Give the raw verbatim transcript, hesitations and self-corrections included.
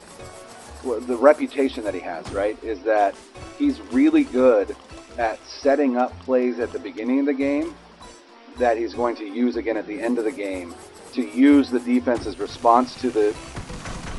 the reputation that he has, right, is that he's really good at setting up plays at the beginning of the game that he's going to use again at the end of the game to use the defense's response to the